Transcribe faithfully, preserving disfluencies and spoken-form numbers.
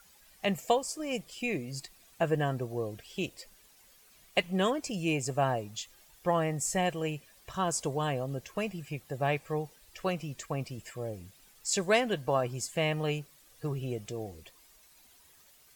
and falsely accused of an underworld hit. At ninety years of age, Brian sadly passed away on the twenty-fifth of April twenty twenty-three, surrounded by his family, who he adored.